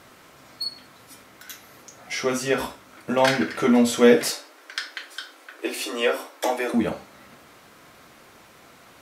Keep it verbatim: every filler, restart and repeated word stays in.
choisir l'angle que l'on souhaite et finir en verrouillant.